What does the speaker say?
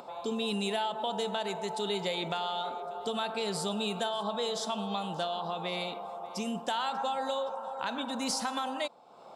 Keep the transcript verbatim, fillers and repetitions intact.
তুমি নিরাপদে বাড়িতে চলে যাইবা, তোমাকে জমি দেওয়া হবে, সম্মান দেওয়া হবে। চিন্তা করলো আমি যদি সামান্য